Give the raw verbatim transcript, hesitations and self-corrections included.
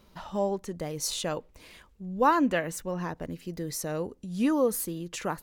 whole today's show. Wonders will happen if you do so. You will see, trust